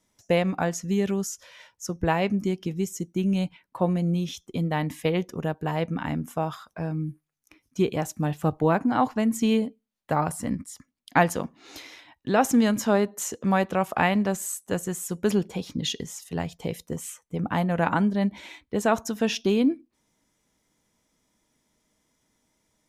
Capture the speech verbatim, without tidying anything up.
Spam als Virus, so bleiben dir gewisse Dinge, kommen nicht in dein Feld oder bleiben einfach ähm, dir erstmal verborgen, auch wenn sie da sind. Also, lassen wir uns heute mal darauf ein, dass, dass es so ein bisschen technisch ist. Vielleicht hilft es dem einen oder anderen, das auch zu verstehen.